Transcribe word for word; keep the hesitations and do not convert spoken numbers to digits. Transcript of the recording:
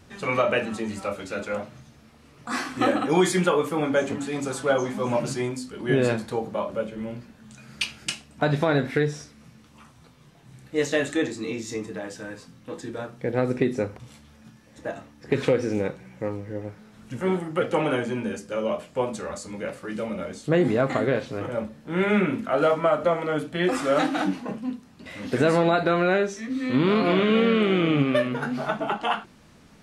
Some of that bedroom scenes and stuff, et cetera. Yeah, it always seems like we're filming bedroom scenes. I swear we film other scenes, but we only yeah. seem to talk about the bedroom ones. How'd you find it, Patrice? Yeah, so it's good. It's an easy scene today, so it's not too bad. Good. How's the pizza? It's better. It's a good choice, isn't it? From whoever. Do you think if we put Domino's in this, they'll like sponsor us and we'll get free Domino's? Maybe. I'll quite good actually. Mmm. I love my Domino's pizza. Does everyone like Domino's? Mmm. Mm -hmm.